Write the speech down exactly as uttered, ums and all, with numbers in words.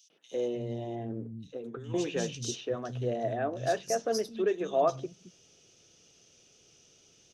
Eh, é grunge, acho que chama, que é é um acho que é essa mistura de rock